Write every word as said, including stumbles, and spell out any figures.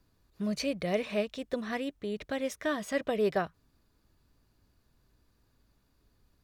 मुझे डर है कि तुम्हारी पीठ पर इसका असर पड़ेगा।